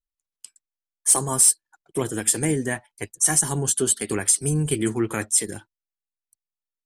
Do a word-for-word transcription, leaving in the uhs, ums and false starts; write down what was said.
Samas tuletatakse meelde, et sääsehammustust ei tuleks mingil juhul kratsida.